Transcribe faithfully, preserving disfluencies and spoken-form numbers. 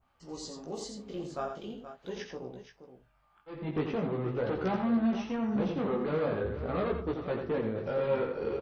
восемь восемь три два три точка ру. Это ни о чем вынуждает. Так а мы начнем, начнем разговаривать, а народ просто подтягивает.